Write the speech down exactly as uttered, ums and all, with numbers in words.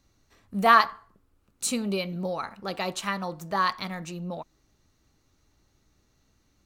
that tuned in more. Like I channeled that energy more.